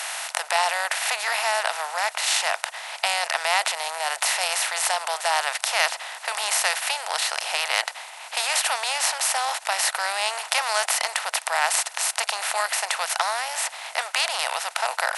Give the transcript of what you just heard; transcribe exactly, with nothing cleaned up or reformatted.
the battered figurehead of a wrecked ship, and imagining that its face resembled that of Kit, whom he so fiendishly hated, he used to amuse himself by screwing gimlets into its breast, sticking forks into its eyes, and beating it with a poker.